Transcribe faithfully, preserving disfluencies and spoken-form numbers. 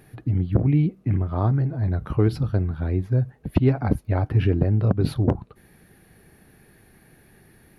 Im Juli im Rahmen einer größeren Reise vier asiatische Länder besucht.